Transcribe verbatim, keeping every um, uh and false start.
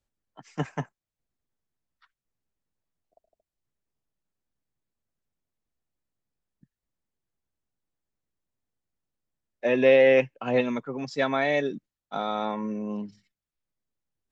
Él es, ay, no me acuerdo cómo se llama él. Am,